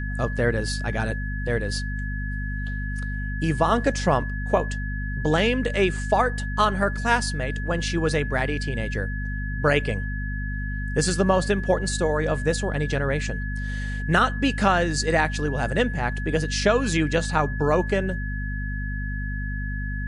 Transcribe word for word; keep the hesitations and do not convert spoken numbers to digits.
Oh, there it is. I got it. There it is. Ivanka Trump, quote, blamed a fart on her classmate when she was a bratty teenager. Breaking. This is the most important story of this or any generation. Not because it actually will have an impact, because it shows you just how broken